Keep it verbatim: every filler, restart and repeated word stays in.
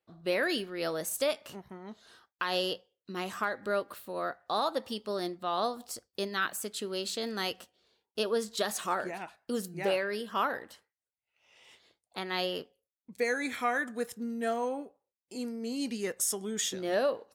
very realistic. Mm-hmm. I, my heart broke for all the people involved in that situation. Like, it was just hard. Yeah. It was yeah. very hard. And I... Very hard with no immediate solution. No.